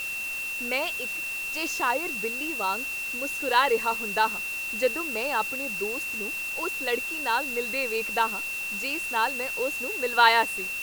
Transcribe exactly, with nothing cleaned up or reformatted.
ਮੈਂ ਇੱਕ ਚੇਸ਼ਾਇਰ ਬਿੱਲੀ ਵਾਂਗ ਮੁਸਕਰਾ ਰਿਹਾ ਹੁੰਦਾ ਹਾਂ ਜਦੋਂ ਮੈਂ ਆਪਣੇ ਦੋਸਤ ਨੂੰ ਉਸ ਲੜਕੀ ਨਾਲ ਮਿਲਦੇ ਵੇਖਦਾ ਹਾਂ ਜਿਸ ਨਾਲ ਮੈਂ ਉਸ ਨੂੰ ਮਿਲਵਾਇਆ ਸੀ।